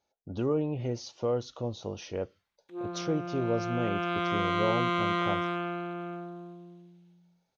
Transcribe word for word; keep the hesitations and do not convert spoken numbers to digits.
During his first consulship, a treaty was made between Rome and Carthage.